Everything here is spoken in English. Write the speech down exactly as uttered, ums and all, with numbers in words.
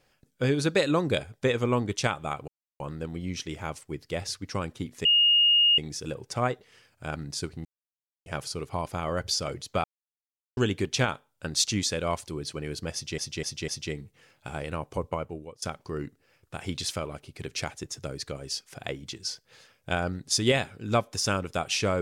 It was a bit longer, a bit of a longer chat, that one, than we usually have with guests. We try and keep things a little tight, um, so we can have sort of half-hour episodes. But really good chat. And Stu said afterwards, when he was messaging, messaging uh, in our Pod Bible WhatsApp group, that he just felt like he could have chatted to those guys for ages. Um, so yeah, loved the sound of that show.